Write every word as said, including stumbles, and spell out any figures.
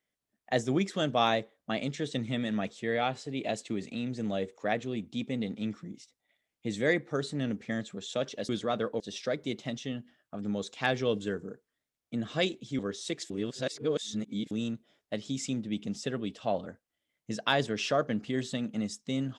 As the weeks went by, my interest in him and my curiosity as to his aims in life gradually deepened and increased. His very person and appearance were such as it was rather to strike the attention of the most casual observer. In height, he was six feet lean, that he seemed to be considerably taller. His eyes were sharp and piercing, and his thin,